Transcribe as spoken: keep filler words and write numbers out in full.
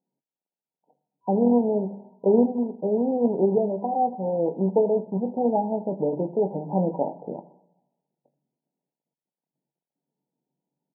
아니면은 A님, A님 의견에 따라서 이거를 디지털화해서 내도 또 괜찮을 것 같아요.